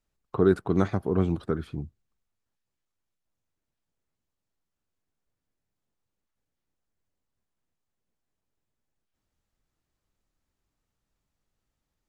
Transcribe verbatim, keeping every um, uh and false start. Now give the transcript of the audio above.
قرية كنا احنا في اورنج مختلفين.